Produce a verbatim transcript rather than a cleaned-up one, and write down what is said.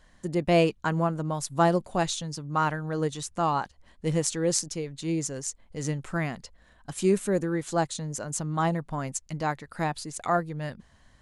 the debate on one of the most vital questions of modern religious thought, the historicity of Jesus, is in print. A few further reflections on some minor points in Doctor Crapsey's argument.